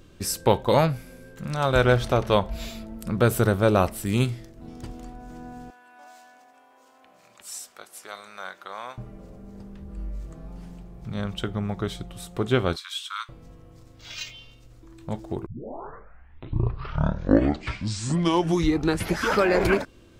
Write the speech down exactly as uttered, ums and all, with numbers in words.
Spoko, no ale reszta to bez rewelacji. Specjalnego. Nie wiem, czego mogę się tu spodziewać jeszcze. O kur... Znowu jedna z tych cholernych...